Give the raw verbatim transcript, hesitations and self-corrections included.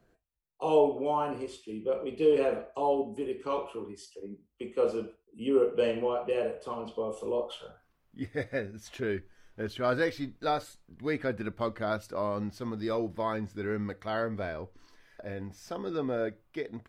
old wine history, but we do have old viticultural history because of Europe being wiped out at times by phylloxera. Yeah, that's true. That's true. I was actually, last week I did a podcast on some of the old vines that are in McLaren Vale, and some of them are getting